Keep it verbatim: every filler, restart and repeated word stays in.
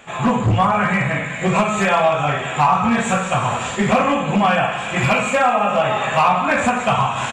रुख घुमा रहे हैं, उधर से आवाज आई आपने सच कहा, इधर रुख घुमाया इधर से आवाज आई आपने सच कहा।